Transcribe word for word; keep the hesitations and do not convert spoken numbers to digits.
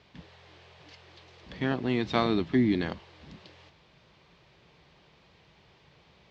Apparently it's out of the preview now.